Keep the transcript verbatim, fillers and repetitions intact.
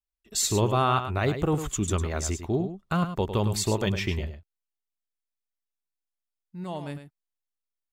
Slová najprv v cudzom jazyku a potom v slovenčine. Nome.